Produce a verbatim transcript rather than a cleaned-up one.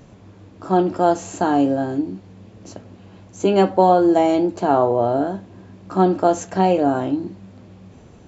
Concourse Island, Singapore Land Tower, Concourse Skyline